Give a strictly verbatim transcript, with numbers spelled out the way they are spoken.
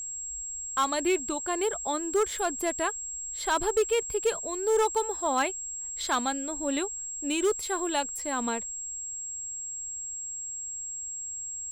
আমাদের দোকানের অন্দরসজ্জাটা স্বাভাবিকের থেকে অন্যরকম হওয়ায় সামান্য হলেও নিরুৎসাহ লাগছে আমার।